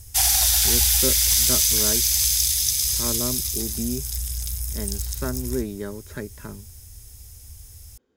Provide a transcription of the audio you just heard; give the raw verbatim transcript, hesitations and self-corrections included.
roasted duck rice, talam ubi, and 山瑞瑶菜汤.